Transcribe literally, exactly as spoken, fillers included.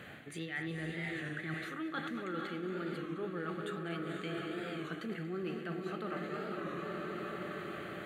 아니면 그냥 푸른 같은 걸로 되는 건지 물어보려고 전화했는데 같은 병원에 있다고 하더라고요.